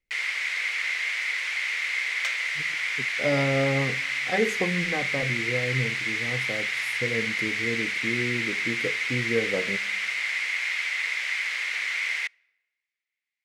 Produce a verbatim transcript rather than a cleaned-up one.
Euh, iPhone n'a pas déjà une intelligence artificielle intégrée depuis, depuis que- plusieurs années.